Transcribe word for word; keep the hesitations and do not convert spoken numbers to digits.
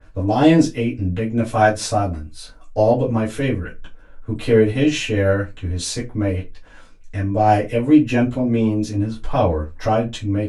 The lions ate in dignified silence, all but my favorite, who carried his share to his sick mate, and by every gentle means in his power tried to make